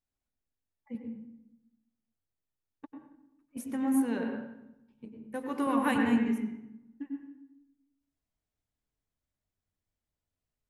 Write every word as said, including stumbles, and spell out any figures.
はい。知ってます。行ったことは、はい、ないんです。うん。